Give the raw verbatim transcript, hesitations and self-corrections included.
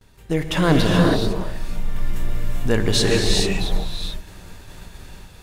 There are times in life that are decisions.